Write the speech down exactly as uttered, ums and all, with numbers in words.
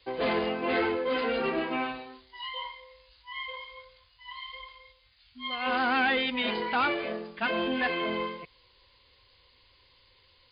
Lai miksi takkat